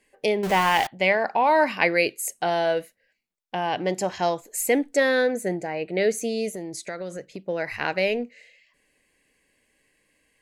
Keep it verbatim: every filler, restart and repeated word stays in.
in that there are high rates of uh, mental health symptoms and diagnoses and struggles that people are having.